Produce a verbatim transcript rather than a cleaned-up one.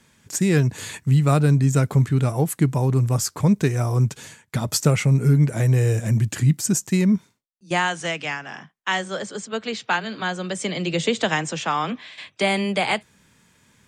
Erzählen, wie war denn dieser Computer aufgebaut und was konnte er? Und gab es da schon irgendeine ein Betriebssystem? Ja, sehr gerne. Also es ist wirklich spannend, mal so ein bisschen in die Geschichte reinzuschauen, denn der Ed